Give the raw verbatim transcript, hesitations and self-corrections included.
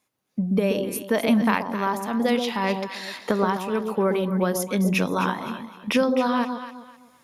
days. The, in fact, the last time that I checked, the last recording was in July. July.